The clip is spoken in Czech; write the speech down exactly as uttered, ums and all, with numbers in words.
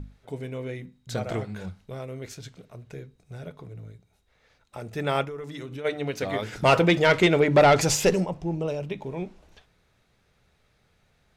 rakovinový barák. No já nevím, jak se řekne, anti, ne rakovinový, antinádorový oddělení. Má to být nějaký nový barák za sedm a půl miliardy korun.